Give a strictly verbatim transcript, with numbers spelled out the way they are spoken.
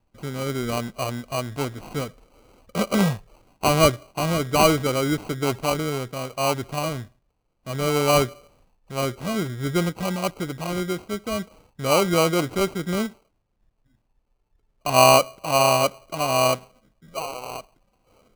promoted on, on, on board the ship. I had, I had guys that I used to go party with all, all the time. And they were like, like, hey, you gonna come out to the party this weekend? No, you wanna go to church with me? Uh, uh, uh, uh,